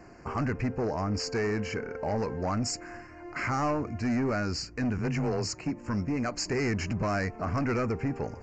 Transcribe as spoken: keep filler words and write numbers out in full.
one hundred people on stage all at once. How do you as individuals keep from being upstaged by one hundred other people?